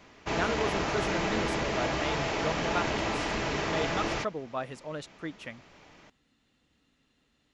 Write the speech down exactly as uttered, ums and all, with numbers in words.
Ghana was a prisoner minister by the name of John the Baptist, who was made much trouble by his honest preaching.